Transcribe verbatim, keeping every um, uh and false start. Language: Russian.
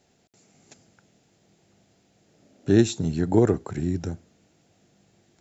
песни егора крида